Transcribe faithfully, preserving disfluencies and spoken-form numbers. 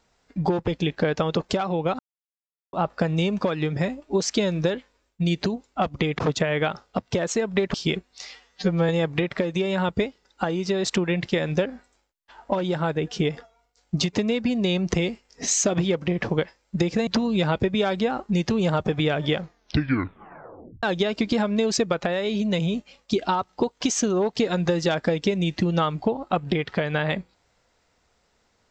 गो पे क्लिक करता हूँ तो क्या होगा, आपका नेम कॉलम है उसके अंदर नीतू अपडेट हो जाएगा। अब कैसे अपडेट किए, तो मैंने अपडेट कर दिया यहाँ पे। आइए जो स्टूडेंट के अंदर, और यहाँ देखिए जितने भी नेम थे सभी अपडेट हो गए। देख रहे हैं, नीतू यहाँ पे भी आ गया, नीतू यहाँ पे भी आ गया, ठीक है आ गया, क्योंकि हमने उसे बताया ही नहीं कि आपको किस रो के अंदर जाकर के नीतू नाम को अपडेट करना है।